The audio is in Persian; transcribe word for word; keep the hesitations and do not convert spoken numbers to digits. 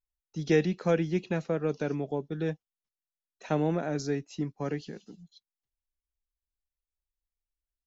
دیگری کار یک نفر را در مقابل تمام اعضای تیم پاره کرده بود.